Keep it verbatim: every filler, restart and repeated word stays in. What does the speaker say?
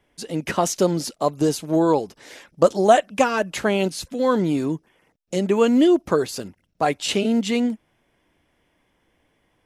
and customs of this world, but let God transform you into a new person by changing